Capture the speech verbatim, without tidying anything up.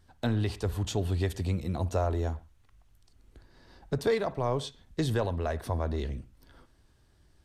Een lichte voedselvergiftiging in Antalya. Het tweede applaus is wel een blijk van waardering.